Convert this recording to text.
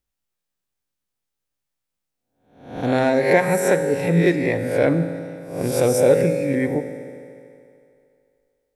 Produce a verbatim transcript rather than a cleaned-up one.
انا كده حاسك بتحب ال- يعني فاهم المسلسلات اللي بيكون